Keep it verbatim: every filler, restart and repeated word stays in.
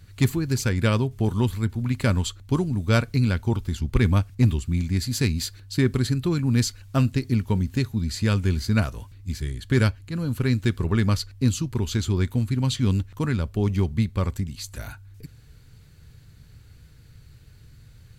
que fue desairado por los republicanos por un lugar en la Corte Suprema en dos mil dieciséis, se presentó el lunes ante el Comité Judicial del Senado y se espera que no enfrente problemas en su proceso de confirmación con el apoyo bipartidista.